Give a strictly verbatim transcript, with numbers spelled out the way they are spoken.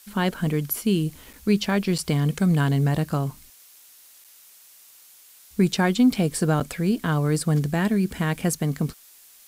five hundred C recharger stand from Nanan Medical. Recharging takes about three hours when the battery pack has been completed.